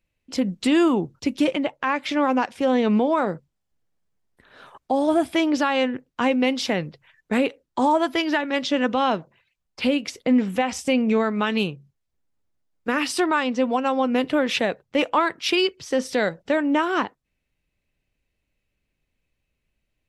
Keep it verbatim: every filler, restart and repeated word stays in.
to do to get into action around that feeling and more. All the things I, I mentioned, right? All the things I mentioned above takes investing your money. Masterminds and one-on-one mentorship, they aren't cheap, sister. They're not.